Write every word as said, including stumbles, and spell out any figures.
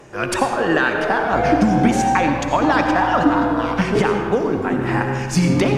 Toller Kerl, du bist ein toller Kerl. Jawohl, mein Herr, Sie denken...